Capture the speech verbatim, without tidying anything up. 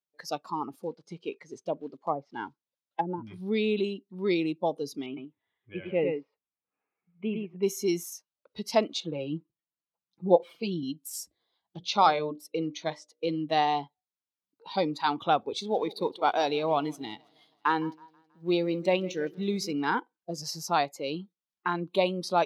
because I can't afford the ticket because it's double the price now. And that mm. really, really bothers me yeah. because these, this is potentially what feeds a child's interest in their hometown club, which is what we've talked about earlier on, isn't it? And we're in danger of losing that as a society. And games like